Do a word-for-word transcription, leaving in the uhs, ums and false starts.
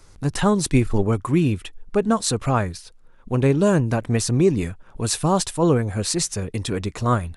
The townspeople were grieved but not surprised when they learned that Miss Amelia was fast following her sister into a decline.